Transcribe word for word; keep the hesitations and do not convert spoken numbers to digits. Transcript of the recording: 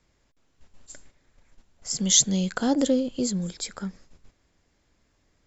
смешные кадры из мультика